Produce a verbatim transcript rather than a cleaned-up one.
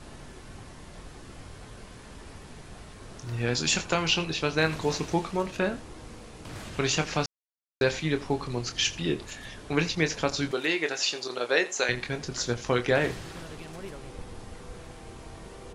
Ja, also ich habe damals schon, ich war sehr ein großer Pokémon-Fan und ich habe fast sehr viele Pokémons gespielt. Und wenn ich mir jetzt gerade so überlege, dass ich in so einer Welt sein könnte, das wäre voll geil.